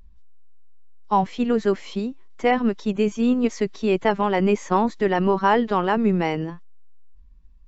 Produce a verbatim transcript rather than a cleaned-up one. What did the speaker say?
En philosophie, terme qui désigne ce qui est avant la naissance de la morale dans l'âme humaine.